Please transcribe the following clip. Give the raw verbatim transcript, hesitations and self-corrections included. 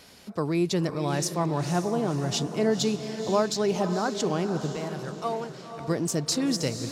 A region that relies far more heavily on Russian energy largely have not joined with a ban of their own, Britain said Tuesday.